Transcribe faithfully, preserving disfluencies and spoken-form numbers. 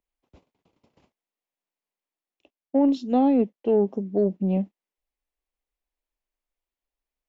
Он знает толк в бубне.